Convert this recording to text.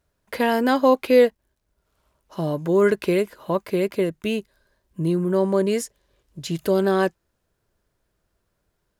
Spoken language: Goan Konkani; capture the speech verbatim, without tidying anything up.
खेळना हो खेळ. हो बोर्ड खेळ हो खेळ खेळपी निमणो मनीस जितो नात.